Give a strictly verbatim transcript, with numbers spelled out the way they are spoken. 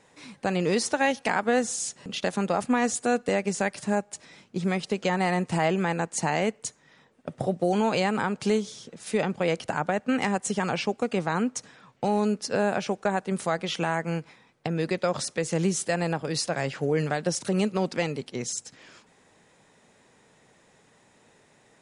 Dann in Österreich gab es Stefan Dorfmeister, der gesagt hat, ich möchte gerne einen Teil meiner Zeit pro bono ehrenamtlich für ein Projekt arbeiten. Er hat sich an Ashoka gewandt und äh, Ashoka hat ihm vorgeschlagen, er möge doch Spezialisten nach Österreich holen, weil das dringend notwendig ist.